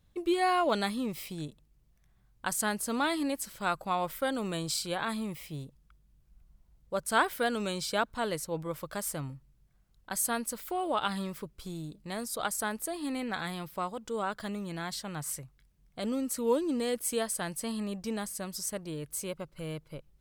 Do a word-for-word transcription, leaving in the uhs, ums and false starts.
Biara wɔ n'ahemfie. Asantehene te faako a wɔfrɛ no Manhyia Ahemfie. Wɔtaa frɛ no Manhyia Palace wɔ Borɔfo kasa mu. Asantefoɔ wɔ ahemfo pii, nanso Asantehene na ahemfo ahodoɔ a aka no nyinaa hyɛ n'ase. Ɛno nti wɔn nyinaa tie Asantehene di n'asɛm so sɛdeɛ ɛteɛ pɛpɛɛpɛ.